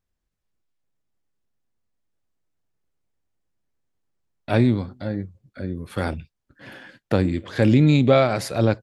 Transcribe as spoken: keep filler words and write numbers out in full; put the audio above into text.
ايوه ايوه ايوه فعلا. طيب خليني بقى اسالك